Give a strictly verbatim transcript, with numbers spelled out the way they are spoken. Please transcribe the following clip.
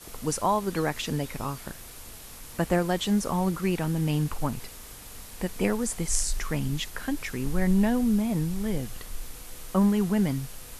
was all the direction they could offer. But their legends all agreed on the main point, that there was this strange country where no men lived, only women